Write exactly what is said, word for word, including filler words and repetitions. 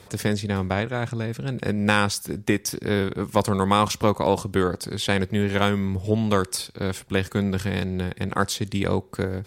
Defensie nou een bijdrage leveren. En naast dit, uh, wat er normaal gesproken al gebeurt, zijn het nu ruim honderd uh, verpleegkundigen en, uh, en artsen die ook uh,